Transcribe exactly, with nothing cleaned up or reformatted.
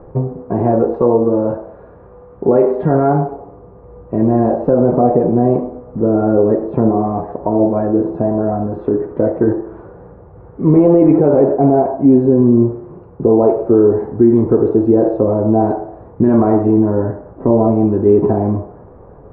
I have it so the lights turn on, and then at seven o'clock at night the lights turn off, all by this timer on the surge protector. Mainly because I, I'm not using the light for breeding purposes yet, so I'm not minimizing or prolonging the daytime